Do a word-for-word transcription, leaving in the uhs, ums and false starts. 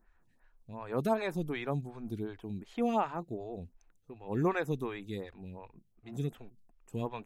어, 여당에서도 이런 부분들을 좀 희화하고 또 뭐 언론에서도 이게 뭐 민주노총 조합원